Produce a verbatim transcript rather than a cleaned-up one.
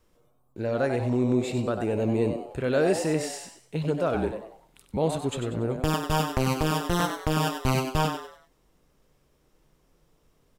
La verdad que es muy muy simpática también, pero a la vez es, es notable. Vamos a escucharlo primero.